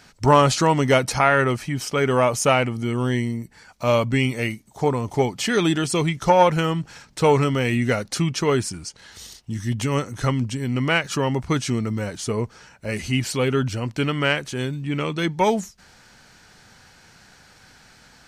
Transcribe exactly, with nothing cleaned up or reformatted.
Braun Strowman got tired of Heath Slater outside of the ring uh, being a quote-unquote cheerleader, so he called him, told him, hey, you got two choices. You could join, come in the match, or I'm going to put you in the match. So hey, Heath Slater jumped in the match, and, you know, they both